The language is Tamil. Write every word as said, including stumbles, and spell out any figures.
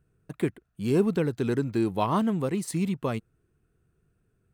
ராக்கெட் ஏவுதளத்திலிருந்து வானம் வரை சீறிப்பாய்ந்து